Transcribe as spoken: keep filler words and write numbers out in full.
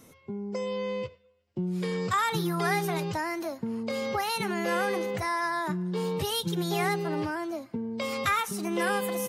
All of your words are like thunder when I'm alone in the dark, picking me up when I'm under. I should've known for the